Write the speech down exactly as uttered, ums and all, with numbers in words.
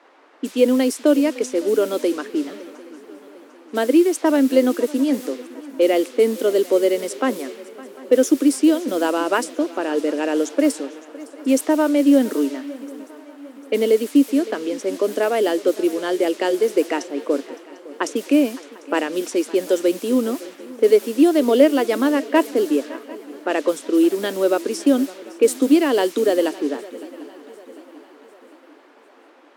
Y tiene una historia que seguro no te imaginas. Madrid estaba en pleno crecimiento, era el centro del poder en España, pero su prisión no daba abasto para albergar a los presos y estaba medio en ruina. En el edificio también se encontraba el Alto Tribunal de Alcaldes de Casa y Corte. Así que, para mil seiscientos veintiuno, se decidió demoler la llamada Cárcel Vieja para construir una nueva prisión que estuviera a la altura de la ciudad.